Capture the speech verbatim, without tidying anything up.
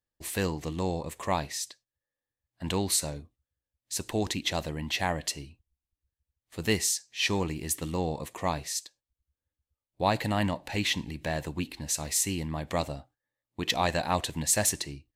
fulfill the law of Christ, and also support each other in charity. For this surely is the law of Christ. Why can I not patiently bear the weakness I see in my brother, which either out of necessity